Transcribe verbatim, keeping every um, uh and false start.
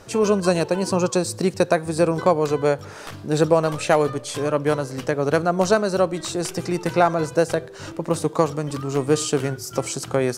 Ci urządzenia to nie są rzeczy stricte tak wizerunkowo, żeby, żeby one musiały być robione z litego drewna. Możemy zrobić z tych litych lamel, z desek, po prostu koszt będzie dużo wyższy, więc to wszystko jest